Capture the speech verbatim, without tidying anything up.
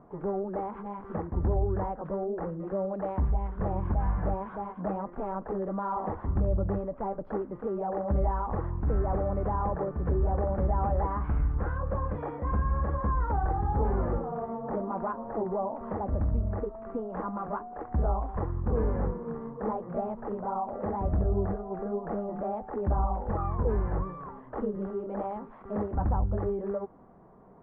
Roll that, you can roll like a boat when you're going down, down, down, down, downtown to the mall. Never been the type of chick to say I want it all. Say I want it all, but today I want it all. Lie. I want it all. Ooh, then my rocks go off like a sweet sixteen. How my rocks go. Ooh, like basketball, like blue, blue, blue, then basketball. Ooh, can you hear me now? And if I talk a little low.